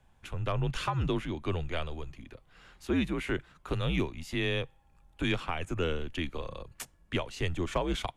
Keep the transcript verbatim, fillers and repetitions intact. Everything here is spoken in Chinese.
程当中，他们都是有各种各样的问题的，所以就是可能有一些对于孩子的这个表现就稍微少，